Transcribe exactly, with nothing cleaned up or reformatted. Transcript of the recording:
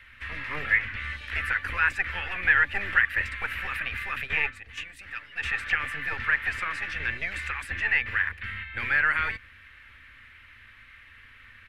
It's a classic all-American breakfast with fluffy, fluffy eggs and juicy, delicious Johnsonville breakfast sausage and the new sausage and egg wrap. No matter how you...